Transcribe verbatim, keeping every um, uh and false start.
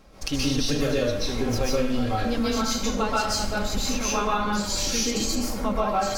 Kim się podzielić, czy co inni mają. Nie ma się bać, tam się przełamać, przyjść i spróbować.